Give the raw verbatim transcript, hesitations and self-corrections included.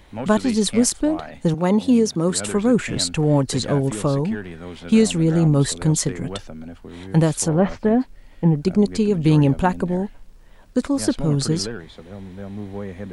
But it is whispered that when he is most ferocious towards his old foe, he is really most considerate, and that Celesta, in the dignity of being implacable, little supposes